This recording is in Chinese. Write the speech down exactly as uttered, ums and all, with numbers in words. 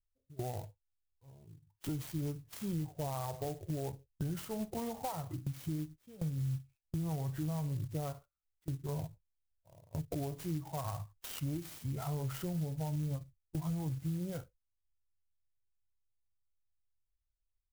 我嗯这些计划，包括人生规划的一些建议，因为我知道你在这个呃国际化学习还有生活方面都很有经验。